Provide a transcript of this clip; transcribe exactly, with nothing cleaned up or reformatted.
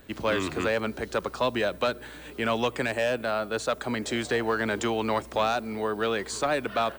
players because mm-hmm. they haven't picked up a club yet. But, you know, looking ahead, uh, this upcoming Tuesday, we're going to duel North Platte, and we're really excited about